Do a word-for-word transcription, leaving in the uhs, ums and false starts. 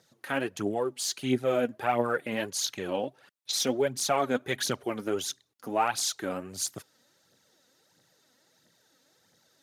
kind of dwarves Kiva in power and skill. So when Saga picks up one of those glass guns, the